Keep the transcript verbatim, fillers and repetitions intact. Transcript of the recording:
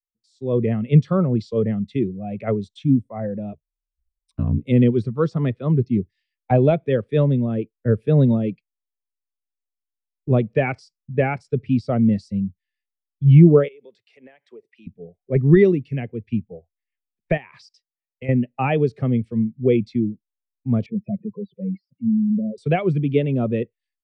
slow down, internally slow down too. Like I was too fired up. Um, and it was the first time I filmed with you. I left there filming like, or feeling like, like that's, that's the piece I'm missing. You were able to connect with people, like really connect with people fast. And I was coming from way too much of a technical space. And uh, so that was the beginning of it.